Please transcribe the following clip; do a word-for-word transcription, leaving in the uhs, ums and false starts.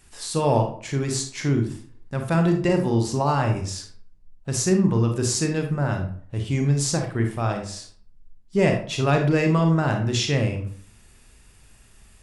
saw truest truth, and found a devil's lies, a symbol of the sin of man, a human sacrifice. Yet shall I blame on man the shame